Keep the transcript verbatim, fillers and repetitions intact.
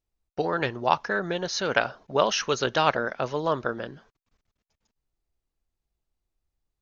Born in Walker, Minnesota, Welsh was a daughter of a lumberman.